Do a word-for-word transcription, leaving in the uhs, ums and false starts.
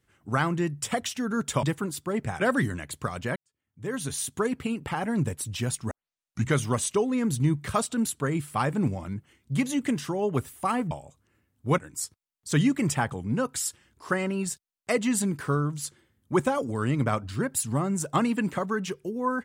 Rounded, textured, or tall, different spray pattern. Whatever your next project, there's a spray paint pattern that's just right. Because Rust-Oleum's new Custom Spray five in one gives you control with five ball patterns, so you can tackle nooks, crannies, edges, and curves without worrying about drips, runs, uneven coverage, or